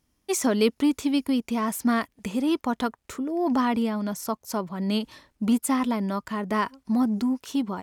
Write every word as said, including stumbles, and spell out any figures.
मानिसहरूले पृथ्वीको इतिहासमा धेरै पटक ठुलो बाढी आउन सक्छ भन्ने विचारलाई नकार्दा म दुःखी भएँ।